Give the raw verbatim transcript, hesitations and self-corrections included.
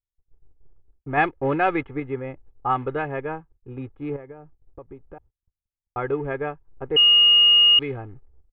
Ma'am ਉਹਨਾਂ ਵਿੱਚ ਵੀ ਜਿਵੇਂ ਅੰਬ ਦਾ ਹੈਗਾ, ਲੀਚੀ ਹੈਗਾ, ਪਪੀਤਾ, ਆੜੂ ਹੈਗਾ ਅਤੇ ਵੀ ਹਨ।